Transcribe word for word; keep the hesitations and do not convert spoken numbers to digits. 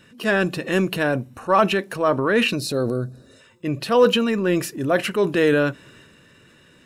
C A D to M C A D project collaboration server intelligently links electrical data